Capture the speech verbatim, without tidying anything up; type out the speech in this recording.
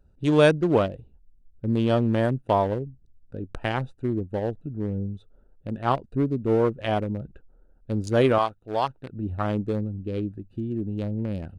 He led the way, and the young man followed. They passed through the vaulted rooms and out through the door of adamant, and Zadok locked it behind them and gave the key to the young man.